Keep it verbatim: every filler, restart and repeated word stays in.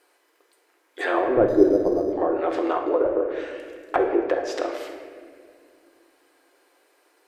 You know, I'm not good enough, I'm not smart enough, I'm not whatever. I hate that stuff.